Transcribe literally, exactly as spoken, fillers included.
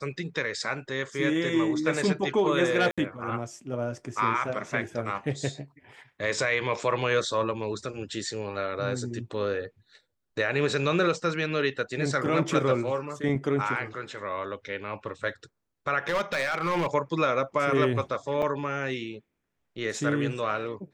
bastante interesante, fíjate, sí, me gustan ese poco, tipo de... Es gráfico, ah, además, la verdad es que sí. Ah, está, perfecto, no, pues, es ahí me formo yo solo, me gustan muchísimo, la verdad, ese tipo de, de animes. ¿En dónde lo estás viendo ahorita? ¿Tienes en alguna plataforma? Sí, en Crunchyroll. Ah, en Crunchyroll, ok, no, perfecto. ¿Para qué batallar, no? Mejor, pues, la verdad, pagar sí. la plataforma y, y estar sí. viendo algo.